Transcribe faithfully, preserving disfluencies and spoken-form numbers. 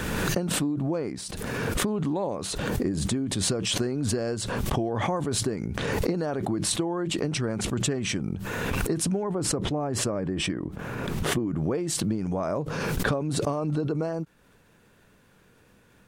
And food waste. Food loss is due to such things as poor harvesting, inadequate storage, and transportation. It's more of a supply-side issue. Food waste, meanwhile, comes on the demand